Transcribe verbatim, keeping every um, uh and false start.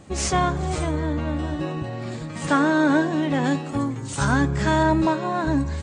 सारा साराको आँखामा